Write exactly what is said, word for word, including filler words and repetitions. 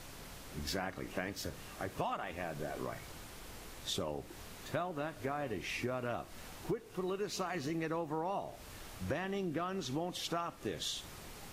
Exactly, thanks. I thought I had that right. So, tell that guy to shut up. Quit politicizing it overall. Banning guns won't stop this.